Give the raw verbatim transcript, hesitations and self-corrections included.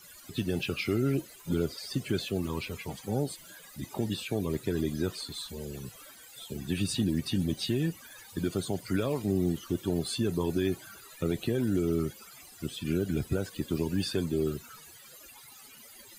quotidienne chercheuse, de la situation de la recherche en France, des conditions dans lesquelles elle exerce son, son difficile et utile métier. Et de façon plus large, nous souhaitons aussi aborder avec elle le, le sujet de la place qui est aujourd'hui celle de